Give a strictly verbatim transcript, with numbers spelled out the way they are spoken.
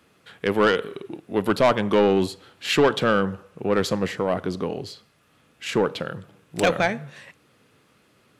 If we're if we're talking goals short term, what are some of Sharaka's goals? Short term. What okay. Are?